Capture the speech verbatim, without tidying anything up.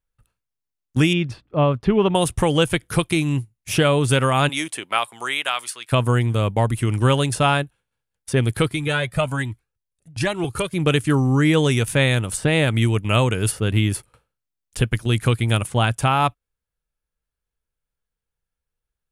leads uh, two of the most prolific cooking shows that are on YouTube. Malcolm Reed, obviously covering the barbecue and grilling side. Sam, the cooking guy, covering general cooking. But if you're really a fan of Sam, you would notice that he's typically cooking on a flat top.